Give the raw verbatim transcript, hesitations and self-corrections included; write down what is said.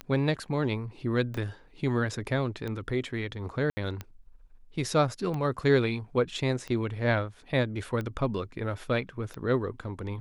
When next morning he read the humorous account in the Patriot and Clarion, he saw still more clearly what chance he would have had before the public in a fight with the railroad company.